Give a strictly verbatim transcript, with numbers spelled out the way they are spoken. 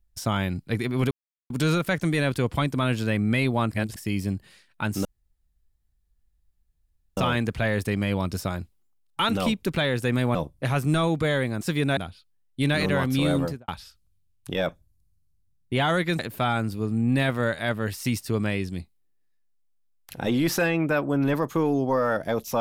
sign? Like, would it, does it affect them being able to appoint the manager they may want next season and no. sign no. the players they may want to sign? And no. keep the players they may want. No. It has no bearing on United. United no are whatsoever. immune to that. Yeah. The arrogant fans will never, ever cease to amaze me. Are you saying that when Liverpool were outside